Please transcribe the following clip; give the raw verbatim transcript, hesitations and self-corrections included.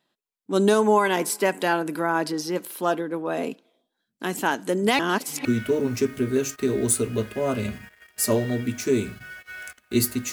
Well, no more, and I stepped out of the garage as it fluttered away. I thought, the next... Viitorul în ce privește o sărbătoare sau un obicei este